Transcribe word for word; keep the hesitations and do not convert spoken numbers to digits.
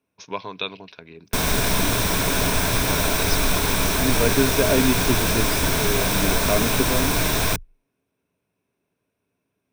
Aufmachen und dann runtergehen. Weil das ist ja eigentlich so das äh, amerikanische Bahn.